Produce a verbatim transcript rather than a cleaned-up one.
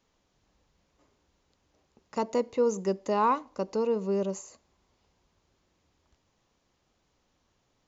котопес гта который вырос